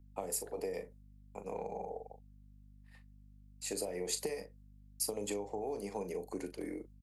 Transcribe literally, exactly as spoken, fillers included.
はい、そこで、あの、取材をして、その情報を日本に送るという